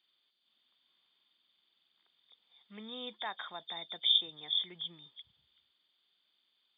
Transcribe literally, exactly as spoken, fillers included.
мне и так хватает общения с людьми